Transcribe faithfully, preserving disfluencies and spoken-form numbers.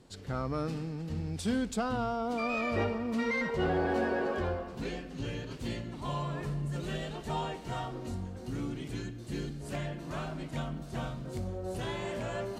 It's coming to town with little tin horns, a little toy comes, Rudy toot toots and rummy tum tums. Santa